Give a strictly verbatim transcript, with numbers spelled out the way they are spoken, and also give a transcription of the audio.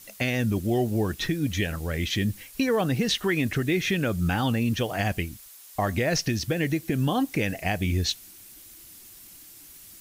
and the World War Two generation here on the history and tradition of Mount Angel Abbey. Our guest is Benedictine monk and Abbey historian